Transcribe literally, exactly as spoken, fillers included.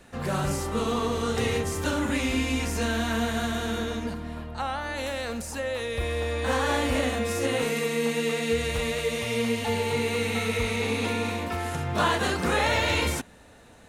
Gospel, it's the reason I am saved. I am saved by the grace.